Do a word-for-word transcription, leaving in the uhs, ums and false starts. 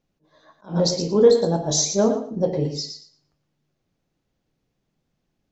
amb les figures de la Passió de Crist.